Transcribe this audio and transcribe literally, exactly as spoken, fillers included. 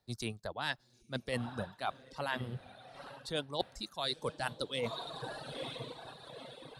จริงๆแต่ว่ามันเป็นเหมือนกับพลังเชิงลบที่คอยกดดันตัวเอง